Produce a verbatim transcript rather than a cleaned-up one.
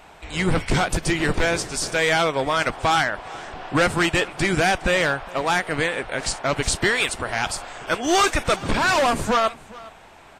You have got to do your best to stay out of the line of fire. Referee didn't do that there. A lack of, of experience, perhaps. And look at the power from